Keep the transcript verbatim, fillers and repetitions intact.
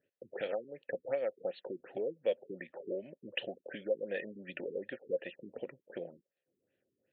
Keramik-Caparra-Skulptur war polychrom und trug Züge einer individuell gefertigten Produktion.